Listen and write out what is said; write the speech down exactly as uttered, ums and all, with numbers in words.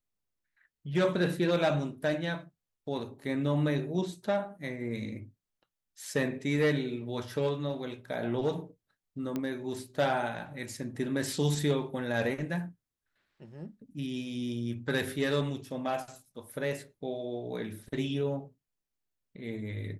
Yo prefiero la montaña porque no me gusta eh, sentir el bochorno o el calor. No me gusta el sentirme sucio con la arena Ujú. y prefiero mucho más lo fresco, el frío. eh,